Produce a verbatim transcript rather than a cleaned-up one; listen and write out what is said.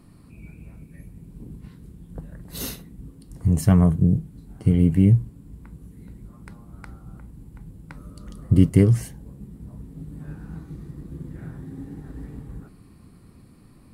in some of the review details.